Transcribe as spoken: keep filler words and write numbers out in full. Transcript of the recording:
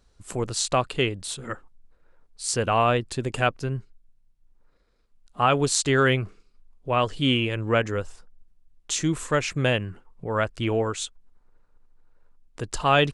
"For the stockade, sir," said I to the captain. I was steering, while he and Redruth, two fresh men, were at the oars. The tide